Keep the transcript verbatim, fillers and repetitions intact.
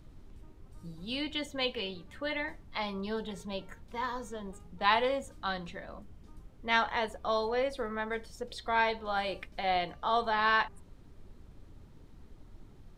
You just make a Twitter and you'll just make thousands. That is untrue. Now, as always, remember to subscribe, like, and all that.